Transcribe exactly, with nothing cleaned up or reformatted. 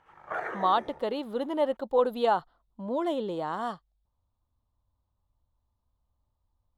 மாட்டுக்கறி விருந்தினருக்கு போடுவியா? மூளை இல்லையா?